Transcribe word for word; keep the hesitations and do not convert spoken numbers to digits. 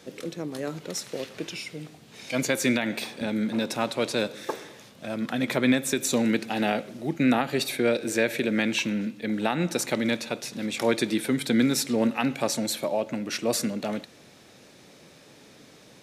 Und Herr Mayer hat das Wort. Bitte schön. Ganz herzlichen Dank. In der Tat heute eine Kabinettssitzung mit einer guten Nachricht für sehr viele Menschen im Land. Das Kabinett hat nämlich heute die fünfte Mindestlohnanpassungsverordnung beschlossen und damit